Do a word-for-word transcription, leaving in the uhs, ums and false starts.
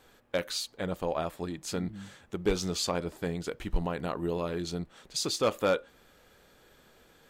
ex-N F L athletes and mm-hmm. the business side of things that people might not realize, and just the stuff that